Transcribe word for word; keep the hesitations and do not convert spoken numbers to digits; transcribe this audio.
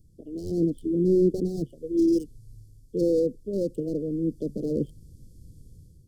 Parlavano sulla nuca, no? Servir, eh, puede quedar bonito para vestir.